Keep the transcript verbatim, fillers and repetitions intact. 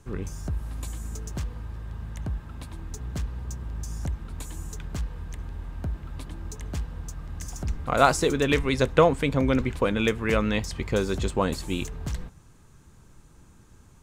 Three. Alright, that's it with the liveries. I don't think I'm going to be putting a livery on this because I just want it to be